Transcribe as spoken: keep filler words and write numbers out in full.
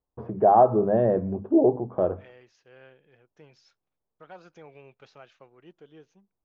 Esse gado, né? É muito louco, cara. É, isso é, é tenso. Por acaso você tem algum personagem favorito ali, assim?